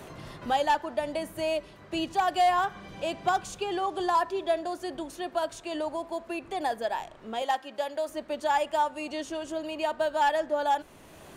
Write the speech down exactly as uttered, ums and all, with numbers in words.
महिला को डंडे से पीटा गया। एक पक्ष के लोग लाठी डंडों से दूसरे पक्ष के लोगों को पीटते नजर आए। महिला की डंडों से पिटाई का वीडियो सोशल मीडिया पर वायरल। दौरान